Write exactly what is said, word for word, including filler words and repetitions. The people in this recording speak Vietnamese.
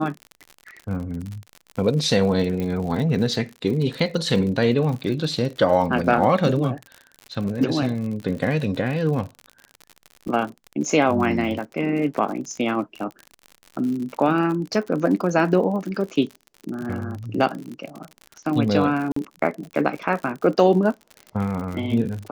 thôi. À, mà bánh xèo ngoài Quảng thì nó sẽ kiểu như khác bánh xèo miền Tây đúng không? Kiểu nó sẽ tròn và Hoàn toàn nhỏ thôi đúng đúng không? rồi, Xong rồi nó đúng rồi. sang từng cái từng cái đúng không? Vâng, bánh xèo ngoài này Ừm. là cái vỏ bánh xèo kiểu ừm, có chắc là vẫn có giá đỗ, vẫn có thịt mà À, thịt lợn kiểu xong rồi nhưng cho mà các cái loại khác vào, có tôm nữa. à, Nè, như